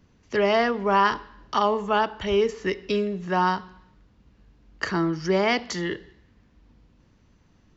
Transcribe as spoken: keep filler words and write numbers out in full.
There were other places in the Conrad